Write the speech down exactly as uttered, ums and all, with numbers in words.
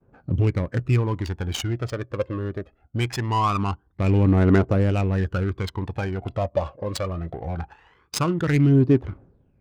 Muita on etiologiset eli syitä selittävät myytit, miksi maailma tai luonnonilmiö tai eläinlaji tai yhteiskunta tai joku tapa on sellainen kuin on. Sankarimyytit